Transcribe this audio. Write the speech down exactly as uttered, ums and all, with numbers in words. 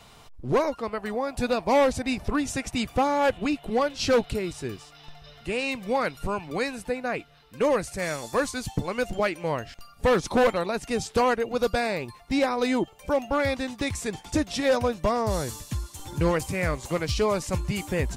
Welcome everyone to the Varsity three sixty-five Week one Showcases. Game one from Wednesday night, Norristown versus Plymouth Whitemarsh. First quarter, let's get started with a bang. The alley-oop from Brandon Dixon to Jalen Bond. Norristown's going to show us some defense.